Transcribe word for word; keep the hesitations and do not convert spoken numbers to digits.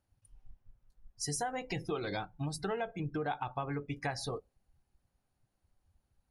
Se sabe que Zúñiga mostró la pintura a Pablo Picasso.